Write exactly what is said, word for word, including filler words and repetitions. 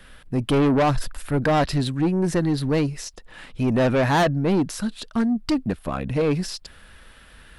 The gay wasp forgot his rings and his waist. He never had made such undignified haste.